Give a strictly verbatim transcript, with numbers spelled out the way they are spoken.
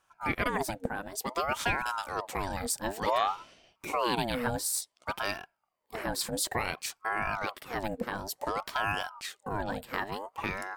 are amazing promos, but they were shown in the old trailers of, like, creating a house, like a, a house from scratch, or, like, having pals pull a carriage, or, like, having Pear